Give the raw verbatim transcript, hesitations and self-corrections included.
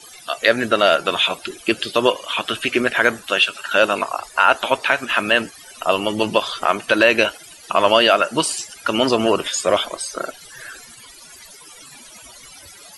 يا ابني ده انا ده انا حط جبت طبق حطيت فيه كميه حاجات انت مش هتتخيلها. انا قعدت احط حاجات من الحمام على المطبخ على الثلاجه على ميه على بص كان منظر مقرف الصراحه. بس